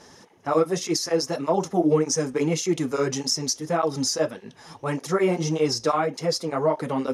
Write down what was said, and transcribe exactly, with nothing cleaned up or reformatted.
However, she says that multiple warnings have been issued to Virgin since two thousand seven, when three engineers died testing a rocket on the